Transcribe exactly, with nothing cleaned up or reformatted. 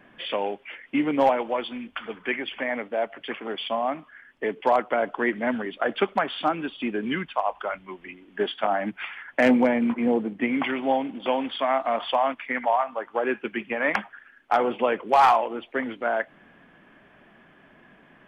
So even though I wasn't the biggest fan of that particular song, it brought back great memories. I took my son to see the new Top Gun movie this time, and when, you know, the Danger Zone so- uh, song came on, like right at the beginning, I was like, wow, this brings back